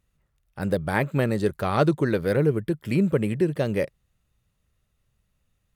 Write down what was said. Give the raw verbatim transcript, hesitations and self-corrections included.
அந்த bank manager காதுக்குள்ள விரல விட்டு கிளீன் பண்ணிக்கிட்டு இருக்காங்க.